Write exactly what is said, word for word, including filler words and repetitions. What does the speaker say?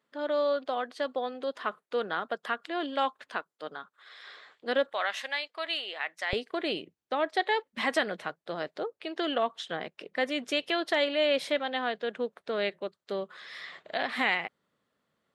ধরো দরজা বন্ধ থাকতো না বা থাকলেও লকড থাকতো না, ধরো পড়াশোনাই করি আর যাই করি, দরজাটা ভেজানো থাকতো হয়তো কিন্তু লকড নয়, কাজে যে কেউ চাইলে এসে মানে হয়তো ঢুকতো এ করতো। আহ, হ্যাঁ।